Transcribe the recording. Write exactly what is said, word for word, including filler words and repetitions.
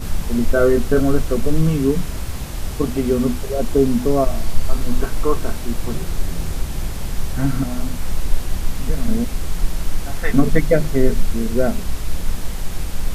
Elizabeth se molestó conmigo porque yo no estoy atento a, a muchas cosas y pues, ajá, yo no, no sé qué hacer, ¿verdad?